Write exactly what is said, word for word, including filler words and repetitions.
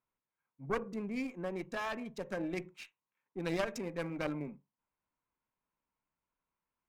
mboddi ndi nani taari catal lekki ina yaltini ɗemngal mum.